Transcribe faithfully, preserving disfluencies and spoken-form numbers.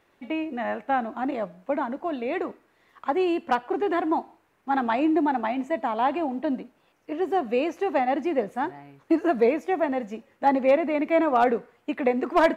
నేను వెళ్తాను అని ఎవ్వడు అనుకోలేడు. అది ప్రకృతి ధర్మం. మన మైండ్ మన మైండ్ సెట్ అలాగే ఉంటుంది. It is a waste of energy తెలుసా, it is a waste of energy. దాన్ని వేరే దేనికైనా వాడు, ఇక్కడ ఎందుకు వాడు